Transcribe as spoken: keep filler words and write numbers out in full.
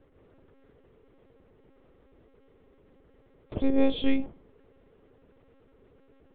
Привяжи.